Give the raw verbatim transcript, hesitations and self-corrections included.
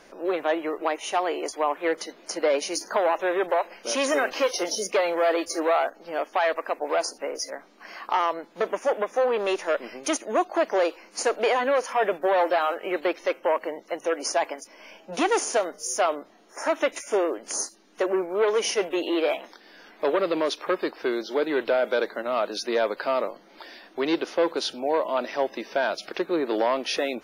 We invited your wife, Shelley, as well here to, today. She's the co-author of your book. That's she's in her kitchen. She's getting ready to, uh, you know, fire up a couple recipes here. Um, but before before we meet her, mm-hmm. just real quickly, so I know it's hard to boil down your big, thick book in, in thirty seconds. Give us some, some perfect foods that we really should be eating. Well, one of the most perfect foods, whether you're diabetic or not, is the avocado. We need to focus more on healthy fats, particularly the long-chain